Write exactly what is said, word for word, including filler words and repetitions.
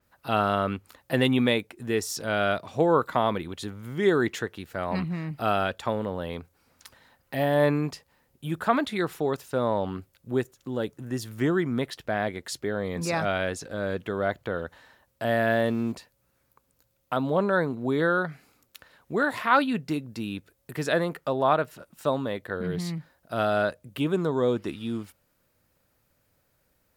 Um, and then you make this uh, horror comedy, which is a very tricky film mm-hmm. uh, tonally. And you come into your fourth film with like this very mixed bag experience yeah. uh, as a director. And I'm wondering where, where, how you dig deep, because I think a lot of filmmakers, mm-hmm. uh, given the road that you've